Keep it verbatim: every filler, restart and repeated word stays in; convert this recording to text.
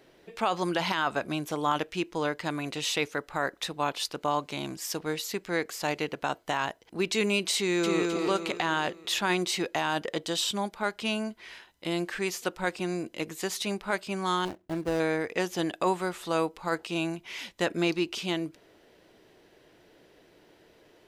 Problem to have. It means a lot of people are coming to Schaefer Park to watch the ball games, so we're super excited about that. We do need to look at trying to add additional parking, increase the parking, existing parking lot, and there is an overflow parking that maybe can